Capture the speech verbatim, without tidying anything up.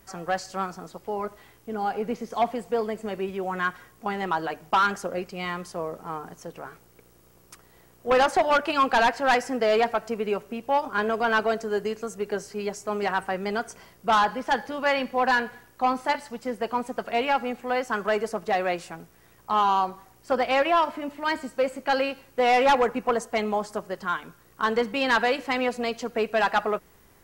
and restaurants and so forth. You know, if this is office buildings, maybe you want to point them at like banks or A T Ms or uh, et cetera. We're also working on characterizing the area of activity of people. I'm not going to go into the details because he just told me I have five minutes. But these are two very important concepts, which is the concept of area of influence and radius of gyration. Um, so the area of influence is basically the area where people spend most of the time. And there's been a very famous Nature paper a couple of